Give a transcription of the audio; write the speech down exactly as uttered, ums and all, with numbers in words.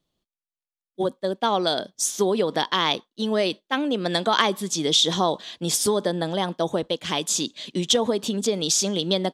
我得到了所有的爱，因为当你们能够爱自己的时候，你所有的能量都会被开启，宇宙会听见你心里面的